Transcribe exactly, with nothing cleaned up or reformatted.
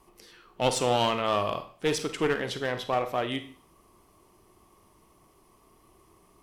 Also on uh, Facebook, Twitter, Instagram, Spotify, YouTube.